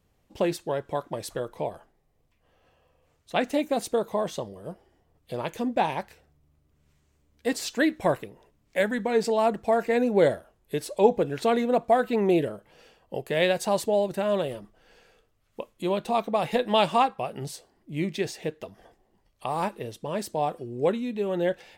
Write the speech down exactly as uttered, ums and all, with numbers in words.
place where I park my spare car. So I take that spare car somewhere, and I come back. It's street parking. Everybody's allowed to park anywhere. It's open. There's not even a parking meter. Okay, that's how small of a town I am. But you want to talk about hitting my hot buttons? You just hit them. Ah, is my spot. What are you doing there?